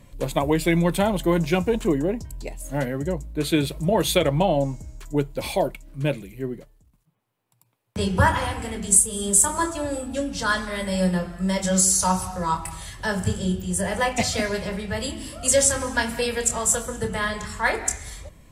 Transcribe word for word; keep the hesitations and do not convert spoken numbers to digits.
let's not waste any more time. Let's go ahead and jump into it. You ready? Yes. All right, here we go. This is Morissette Amon with the Heart Medley. Here we go. Okay, but I am gonna be singing somewhat yung, yung genre na yun of medyo soft rock of the eighties that I'd like to share with everybody. These are some of my favorites also from the band Heart.